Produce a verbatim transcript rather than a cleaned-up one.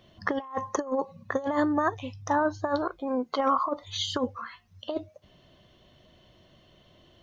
cladograma está basado en el trabajo de Xu "et